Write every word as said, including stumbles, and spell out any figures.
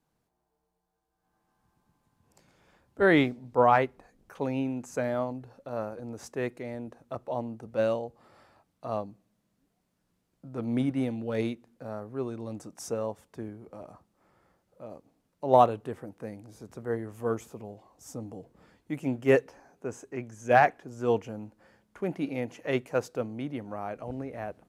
Very bright, clean sound uh, in the stick and up on the bell. Um, the medium weight uh, really lends itself to uh, uh, a lot of different things. It's a very versatile cymbal. You can get this exact Zildjian twenty inch A custom medium ride only at